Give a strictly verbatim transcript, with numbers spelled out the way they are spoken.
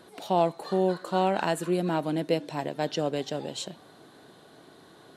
پارکور کار از روی موانع بپره و جابجا بشه.